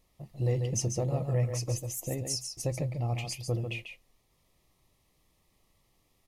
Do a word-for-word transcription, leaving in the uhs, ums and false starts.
Lake Isabella ranks as the state's second largest village.